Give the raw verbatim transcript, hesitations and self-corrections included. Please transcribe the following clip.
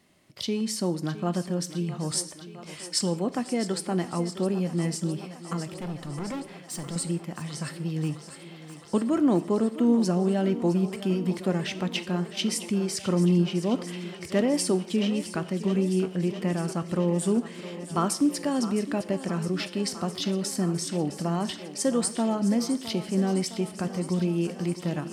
Tři jsou z nakladatelství Host. Slovo také dostane autor jedné z nich, ale který to bude, se dozvíte až za chvíli. Odbornou porotu zaujaly povídky Viktora Špačka Čistý, skromný život, které soutěží v kategorii Litera za prózu. Básnická sbírka Petra Hrušky Spatřil jsem svou tvář se dostala mezi tři finalisty v kategorii Litera